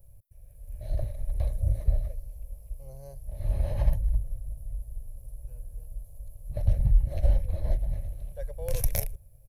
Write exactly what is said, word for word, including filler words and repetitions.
Так, а поворот не будет?